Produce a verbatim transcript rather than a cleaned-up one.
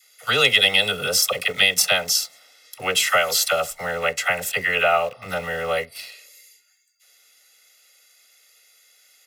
really getting into this, like it made sense, the witch trials stuff. And we were like trying to figure it out. And then we were like,